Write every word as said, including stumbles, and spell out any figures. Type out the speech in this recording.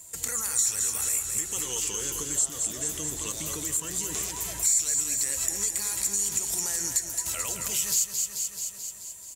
Pronásledovali. Vypadalo to, jako by snad lidé tomu chlapíkovi fandili. Sledujte unikátní dokument Loupeže.